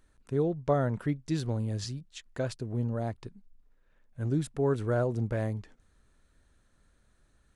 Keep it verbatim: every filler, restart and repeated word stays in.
The old barn creaked dismally as each gust of wind racked it, and loose boards rattled and banged.